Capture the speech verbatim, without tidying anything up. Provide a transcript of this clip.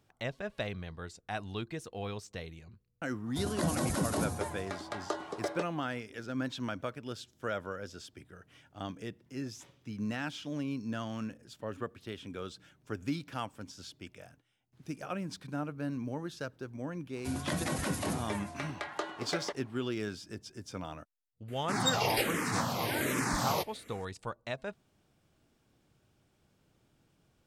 F F A members at Lucas Oil Stadium. I really want to be part of F F A. Is, is, it's been on my, as I mentioned, my bucket list forever as a speaker. Um, it is the nationally known, as far as reputation goes, for the conference to speak at. The audience could not have been more receptive, more engaged. Um, it's just, it really is, it's it's an honor. Wanzer offers powerful stories for F F A